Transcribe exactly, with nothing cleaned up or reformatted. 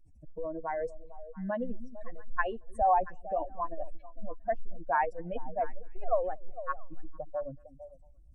the coronavirus. Money is kind of tight, so I just don't want to, you know, pressure you guys or make you guys feel like you have to use the whole information.